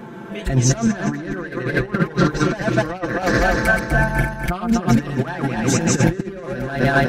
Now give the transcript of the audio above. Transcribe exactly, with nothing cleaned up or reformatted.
and somehow reiterated Tom's on the wagon since the video in my eye.